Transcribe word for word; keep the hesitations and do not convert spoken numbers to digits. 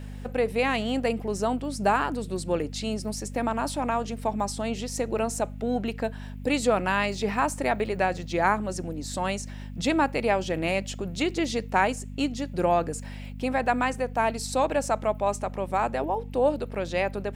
Prevê ainda a inclusão dos dados dos boletins no Sistema Nacional de Informações de Segurança Pública, prisionais, de rastreabilidade de armas e munições, de material genético, de digitais e de drogas. Quem vai dar mais detalhes sobre essa proposta aprovada é o autor do projeto, o